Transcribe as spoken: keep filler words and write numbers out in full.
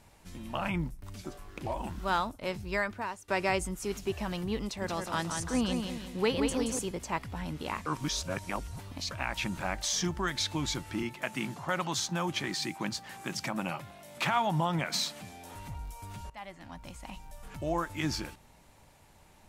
Mind just blown. Well, if you're impressed by guys in suits becoming mutant turtles, turtles on, on screen, screen, wait, wait until you see the tech behind the act. Action-packed, super exclusive peek at the incredible snow chase sequence that's coming up. Cow Among Us. That isn't what they say. Or is it?